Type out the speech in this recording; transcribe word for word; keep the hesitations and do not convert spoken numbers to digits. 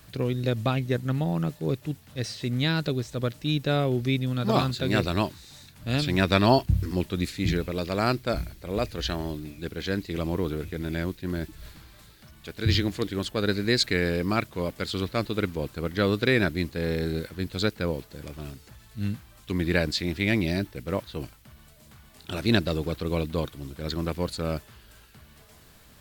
il Bayern Monaco, è, tut- è segnata questa partita o vedi un Atalanta? No, segnata che... no. Eh? Segnata no, molto difficile per l'Atalanta. Tra l'altro c'hanno dei precedenti clamorosi, perché nelle ultime cioè tredici confronti con squadre tedesche Marco ha perso soltanto tre volte, ha pareggiato tre, ne ha vinte, ha vinto sette volte l'Atalanta. Mm. Tu mi dirai non significa niente, però insomma alla fine ha dato quattro gol a Dortmund, che è la seconda forza